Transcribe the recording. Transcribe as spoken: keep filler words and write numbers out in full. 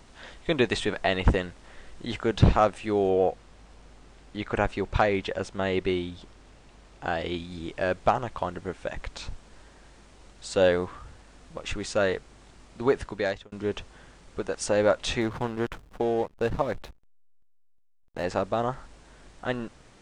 You can do this with anything. You could have your you could have your page as maybe a, a banner kind of effect. So what should we say? The width could be eight hundred, but let's say about two hundred for the height. There's our banner, and